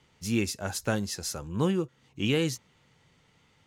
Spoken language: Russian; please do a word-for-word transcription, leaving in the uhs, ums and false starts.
Здесь останься со мною, и я из